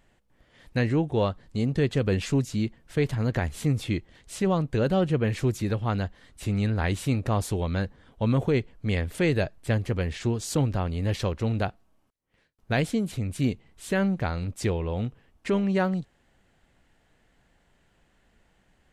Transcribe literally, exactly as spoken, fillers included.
那如果您对这本书籍非常的感兴趣，希望得到这本书籍的话呢，请您来信告诉我们，我们会免费的将这本书送到您的手中的。来信请寄香港九龙中央